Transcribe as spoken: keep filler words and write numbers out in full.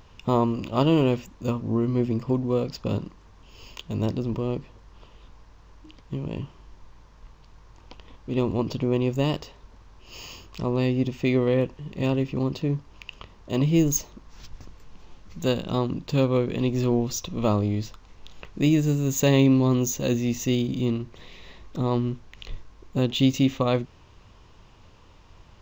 Um, I don't know if the removing hood works, but and that doesn't work. Anyway, we don't want to do any of that. I'll allow you to figure it out if you want to. And here's the um, turbo and exhaust values. These are the same ones as you see in um, the G T five.